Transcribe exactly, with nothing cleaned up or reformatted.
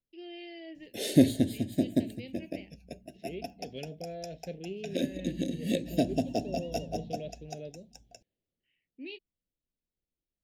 Y él también rapea. ¿Sí? ¿Es bueno para hacer rimas y hacer como beatbox o, o solo hace una de las dos? Mira,